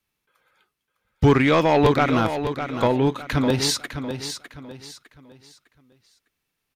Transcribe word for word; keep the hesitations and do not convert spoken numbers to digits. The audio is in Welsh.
Bwriodd olwg arnaf, golwg cymysg, cymysg, cymysg, cymysg, cymysg, cymysg.